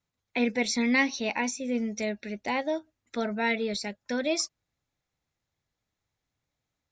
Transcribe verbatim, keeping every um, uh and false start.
El personaje ha sido interpretado por varios actores.